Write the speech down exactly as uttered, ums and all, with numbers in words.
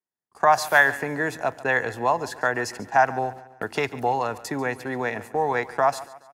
Crossfire fingers up there as well. This card is compatible or capable of two-way, three-way, and four-way cross